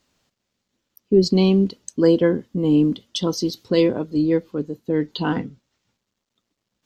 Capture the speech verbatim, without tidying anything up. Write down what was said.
He was named later named Chelsea's Player of the Year for the third time.